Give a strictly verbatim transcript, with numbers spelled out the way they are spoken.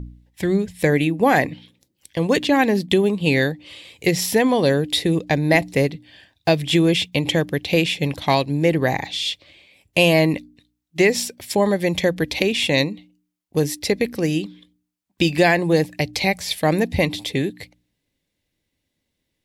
through thirty-one. And what John is doing here is similar to a method of Jewish interpretation called midrash. And this form of interpretation was typically begun with a text from the Pentateuch,